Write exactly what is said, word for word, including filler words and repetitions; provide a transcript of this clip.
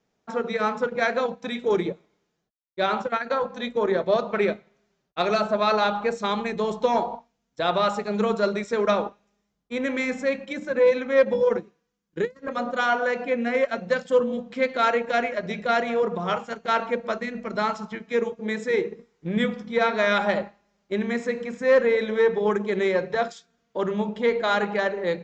Answer दिया, answer क्या आएगा? उत्तरी कोरिया। क्या आंसर आएगा? उत्तरी कोरिया। बहुत बढ़िया। अगला सवाल आपके सामने दोस्तों, जाबा सिकंदरो जल्दी से उड़ाओ। इनमें से किस रेलवे बोर्ड रेल मंत्रालय के नए अध्यक्ष और मुख्य कार्यकारी अधिकारी और भारत सरकार के पदेन प्रधान सचिव के रूप में से नियुक्त किया गया है? इनमें से किसे रेलवे बोर्ड के नए अध्यक्ष और मुख्य कार्यकारी